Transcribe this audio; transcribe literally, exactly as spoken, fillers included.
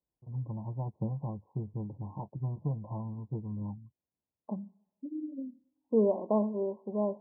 我们可能还是要减少刺激比较好，毕竟健康最重要嘛。嗯，是啊，但是实在